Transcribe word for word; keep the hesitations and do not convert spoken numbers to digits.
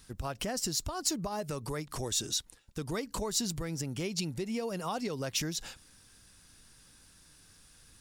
The podcast is sponsored by The Great Courses. The Great Courses brings engaging video and audio lectures